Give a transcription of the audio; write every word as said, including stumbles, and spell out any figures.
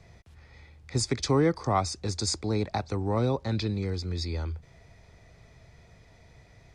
His Victoria Cross is displayed at the Royal Engineers Museum.